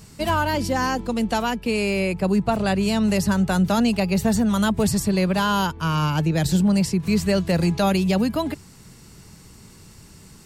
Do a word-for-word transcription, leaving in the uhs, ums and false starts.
Però ara ja et comentava que, que avui parlaríem de Sant Antoni, que aquesta setmana pues, se celebra a, a diversos municipis del territori. I avui concretament